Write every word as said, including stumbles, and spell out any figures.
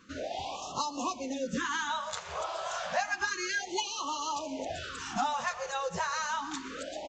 I'm happy no doubt. Everybody out loud. Oh, happy no doubt.